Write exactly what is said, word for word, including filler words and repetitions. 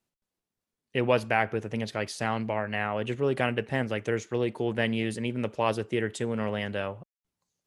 It was back booth. I think it's got like sound bar now. It just really kind of depends. Like there's really cool venues and even the Plaza Theater too in Orlando.